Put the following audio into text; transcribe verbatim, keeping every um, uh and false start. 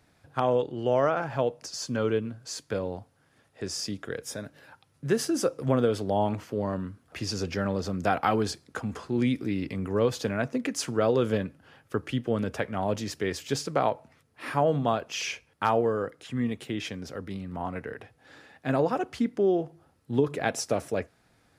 how Laura helped Snowden spill his secrets. And this is one of those long-form pieces of journalism that I was completely engrossed in. And I think it's relevant for people in the technology space just about how much our communications are being monitored. And a lot of people look at stuff like